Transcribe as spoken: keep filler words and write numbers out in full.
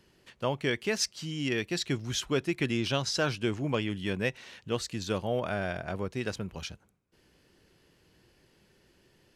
Donc, euh, qu'est-ce qui, euh, qu'est-ce que vous souhaitez que les gens sachent de vous, Mario Lyonnais, lorsqu'ils auront à, à voter la semaine prochaine?